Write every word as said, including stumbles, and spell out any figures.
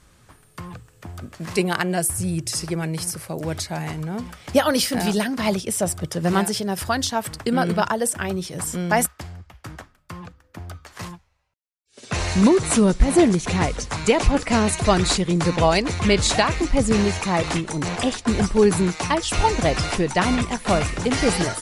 Dinge anders sieht, jemanden nicht zu verurteilen. Ne? Ja, und ich finde, ja. wie langweilig ist das bitte, wenn man ja. sich in der Freundschaft immer mhm. über alles einig ist. Mhm. Weißt Mut zur Persönlichkeit. Der Podcast von Shirin De Bruyne mit starken Persönlichkeiten und echten Impulsen als Sprungbrett für deinen Erfolg im Business.